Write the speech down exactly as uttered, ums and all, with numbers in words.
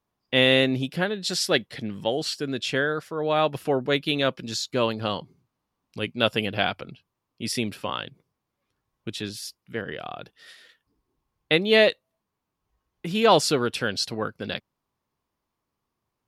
And he kind of just like convulsed in the chair for a while before waking up and just going home. Like nothing had happened. He seemed fine, which is very odd. And yet he also returns to work the next.